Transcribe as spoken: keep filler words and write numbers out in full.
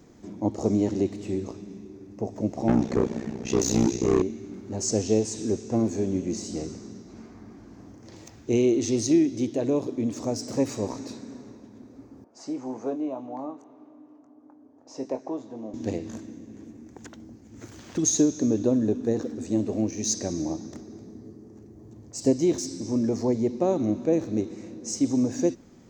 en première lecture pour comprendre que Jésus est la sagesse, le pain venu du ciel. Et Jésus dit alors une phrase très forte. « Si vous venez à moi, c'est à cause de mon Père. Tous ceux que me donne le Père viendront jusqu'à moi. » C'est-à-dire, vous ne le voyez pas, mon Père, mais si vous me faites